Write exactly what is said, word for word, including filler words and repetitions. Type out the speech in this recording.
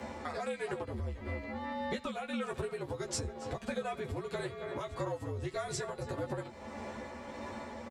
अरे नहीं बड़ो भाई ये तो लाडीलो नो प्रेमी नो भगत से भक्त कदापि भूल करे माफ करो प्रभु अधिकार से मटे तमे पड़े